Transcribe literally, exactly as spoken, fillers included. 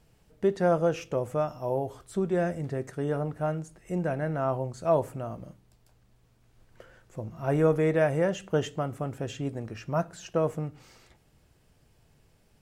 bittere Stoffe auch zu dir integrieren kannst in deine Nahrungsaufnahme. Vom Ayurveda her spricht man von verschiedenen Geschmacksstoffen.